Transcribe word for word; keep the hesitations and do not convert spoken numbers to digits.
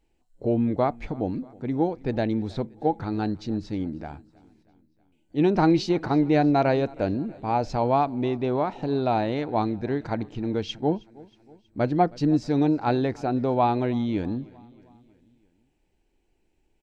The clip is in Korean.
곰과 표범, 그리고 대단히 무섭고 강한 짐승입니다. 이는 당시에 강대한 나라였던 바사와 메데와 헬라의 왕들을 가리키는 것이고, 마지막 짐승은 알렉산더 왕을 이은